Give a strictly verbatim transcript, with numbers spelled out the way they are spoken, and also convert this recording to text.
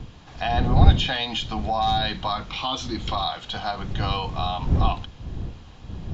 And we want to change the y by positive five to have it go um, up.